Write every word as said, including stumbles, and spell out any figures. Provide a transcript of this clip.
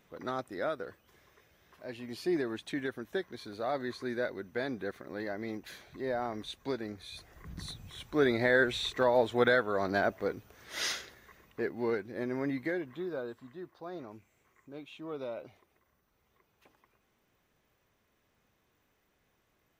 but not the other. As you can see, there was two different thicknesses. Obviously that would bend differently. I mean, yeah, I'm splitting splitting hairs, straws, whatever on that, but it would. And when you go to do that, if you do plane them, make sure that